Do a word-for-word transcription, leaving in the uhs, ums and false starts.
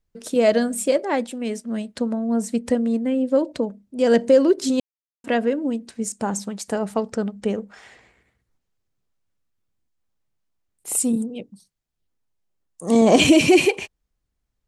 Que era ansiedade mesmo, aí tomou umas vitaminas e voltou. E ela é peludinha, pra ver muito o espaço onde tava faltando pelo. Sim. É.